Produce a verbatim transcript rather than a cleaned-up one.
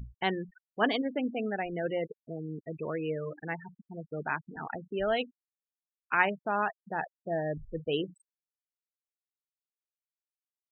And one interesting thing that I noted in Adore You, and I have to kind of go back now, I feel like I thought that the the bass